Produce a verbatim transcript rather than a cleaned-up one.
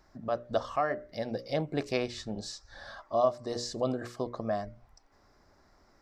but the heart and the implications of this wonderful command.